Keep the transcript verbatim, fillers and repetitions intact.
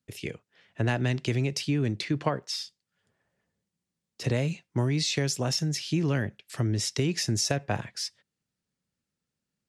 with you, and that meant giving it to you in two parts. Today, Maurice shares lessons he learned from mistakes and setbacks